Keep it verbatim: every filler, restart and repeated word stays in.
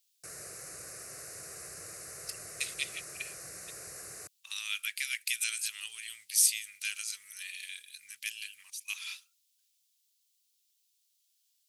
اه ده كده كده لازم اول يوم بسين ده لازم ن- نبل المصلحة.